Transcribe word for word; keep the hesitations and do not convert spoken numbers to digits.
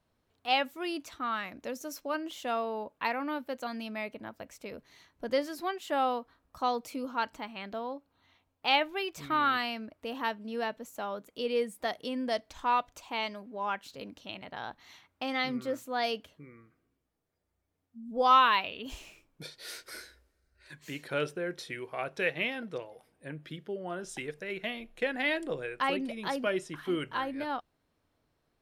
every time. There's this one show, I don't know if it's on the American Netflix too, but there's this one show called Too Hot to Handle. Every time mm. they have new episodes, it is the in the top ten watched in Canada. And I'm mm. just like, mm. why? Because they're too hot to handle. And people want to see if they ha- can handle it. It's I, like eating I, spicy food. I, I know.